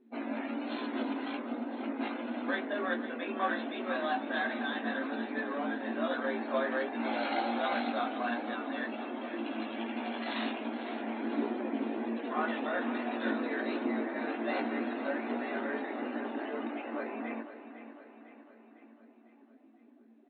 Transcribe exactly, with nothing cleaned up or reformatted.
Race over at Sabine Motor Speedway last Saturday night. Had a really good run in his other race car racing in the summer stock class down there. Ronnie Burke mentioned earlier, eight years ago, Dave Dixon's thirtieth anniversary.